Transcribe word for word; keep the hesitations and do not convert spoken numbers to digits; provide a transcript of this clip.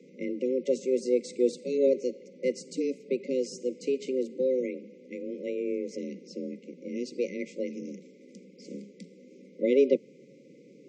And don't just use the excuse, oh, it's, a, it's tough because the teaching is boring. I won't let you use that, so it, can, it has to be actually hot. So, ready to...